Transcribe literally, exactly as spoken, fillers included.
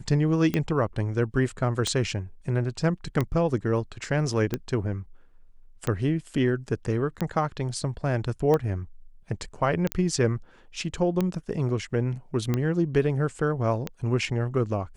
continually interrupting their brief conversation in an attempt to compel the girl to translate it to him, for he feared that they were concocting some plan to thwart him, and to quiet and appease him, she told him that the Englishman was merely bidding her farewell and wishing her good luck.